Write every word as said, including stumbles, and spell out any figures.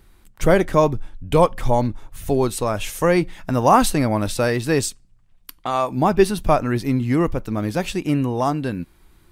tradercobb.com forward slash free. And the last thing I want to say is this. Uh, my business partner is in Europe at the moment. He's actually in London.